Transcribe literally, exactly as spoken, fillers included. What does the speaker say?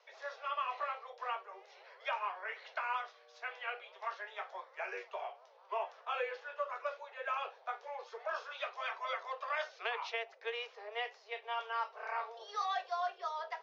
Jsi s náma opravdu pravdoucí. Já, rychtář, jsem měl být vařený jako jelito. No, ale jestli to takhle půjde dál, tak budu zmrzlý jako, jako, jako trest. Mlčet, klid, hned zjednám nápravu. Jo, jo, jo, tak